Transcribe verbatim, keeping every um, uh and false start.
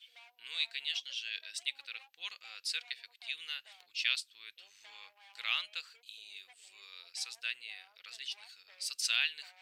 Ну и, конечно же, с некоторых пор э, церковь активно участвует в грантах и в создании различных э, социальных